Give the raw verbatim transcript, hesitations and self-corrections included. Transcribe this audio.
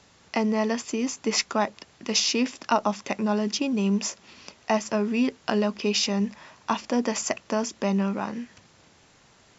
analysis described the shift out of technology names as A reallocation after the sector's banner run